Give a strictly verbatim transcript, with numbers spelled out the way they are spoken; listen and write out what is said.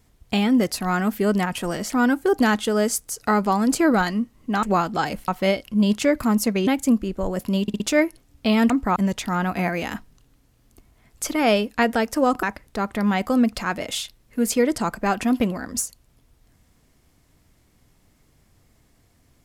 and the Toronto Field Naturalists. Toronto Field Naturalists are a volunteer-run, not wildlife, profit, nature conservation, connecting people with nature and nonprofit in the Toronto area. Today, I'd like to welcome back Doctor Michael McTavish, who is here to talk about jumping worms.